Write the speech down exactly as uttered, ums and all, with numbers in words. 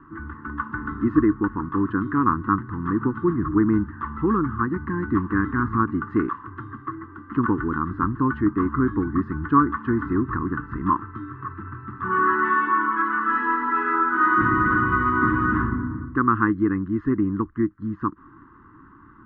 以色列國防部長加蘭特同美國官員會面，討論下一階段嘅加沙戰事。中國湖南省多處地區暴雨成災，最少九人死亡。今日係二零二四年六月二十。